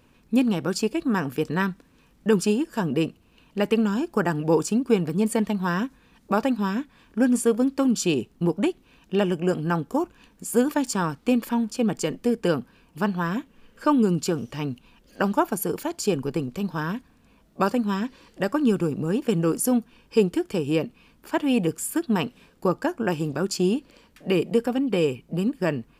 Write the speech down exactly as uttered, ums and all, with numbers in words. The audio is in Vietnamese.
Nhân ngày Báo chí Cách mạng Việt Nam, đồng chí khẳng định là tiếng nói của Đảng bộ, chính quyền và nhân dân Thanh Hóa, Báo Thanh Hóa luôn giữ vững tôn chỉ, mục đích là lực lượng nòng cốt, giữ vai trò tiên phong trên mặt trận tư tưởng, văn hóa, không ngừng trưởng thành, đóng góp vào sự phát triển của tỉnh Thanh Hóa. Báo Thanh Hóa đã có nhiều đổi mới về nội dung, hình thức thể hiện, phát huy được sức mạnh của các loại hình báo chí để đưa các vấn đề đến gần,